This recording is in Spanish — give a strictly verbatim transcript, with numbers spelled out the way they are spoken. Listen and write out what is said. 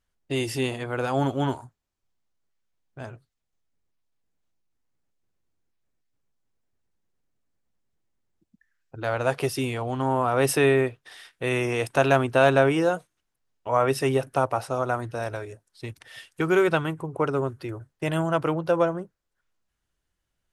Sí, sí, es verdad, uno, uno. Claro. La verdad es que sí, uno a veces eh, está en la mitad de la vida o a veces ya está pasado la mitad de la vida. Sí. Yo creo que también concuerdo contigo. ¿Tienes una pregunta para mí?